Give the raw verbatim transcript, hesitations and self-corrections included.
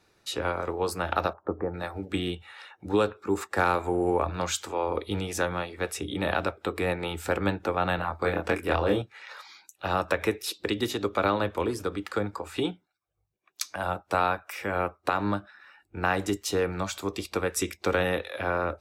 rôzne adaptogénne huby, bulletproof kávu a množstvo iných zaujímavých vecí, iné adaptogény, fermentované nápoje a tak ďalej. A tak keď prídete do Paralelnej polis, do Bitcoin Coffee, a tak a tam nájdete množstvo týchto vecí, ktoré